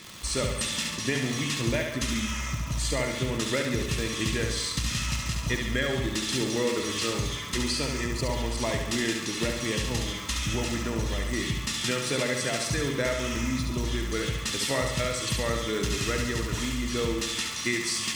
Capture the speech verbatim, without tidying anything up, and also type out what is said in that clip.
So then when we collectively started doing the radio thing, it just, it melded into a world of its own. It was something, it was almost like we're directly at home, what we're doing right here. You know what I'm saying? Like I said, I still dabble in the music a little bit, but as far as us, as far as the, the radio and the media goes, it's